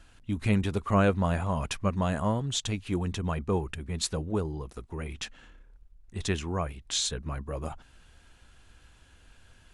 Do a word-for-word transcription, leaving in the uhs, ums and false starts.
You came to the cry of my heart, but my arms take you into my boat against the will of the great. It is right, said my brother.